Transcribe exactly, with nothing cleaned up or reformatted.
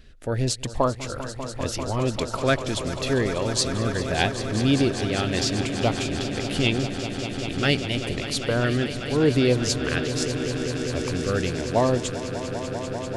for his departure, as he wanted to collect his materials in order that, immediately on his introduction to the king, he might make an experiment worthy of his majesty, of converting a large